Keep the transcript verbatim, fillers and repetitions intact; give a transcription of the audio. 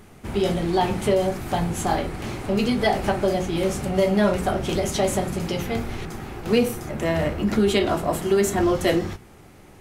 Be on the lighter, fun side. And we did that a couple of years, and then now we thought, okay, let's try something different. With the inclusion of, of Lewis Hamilton,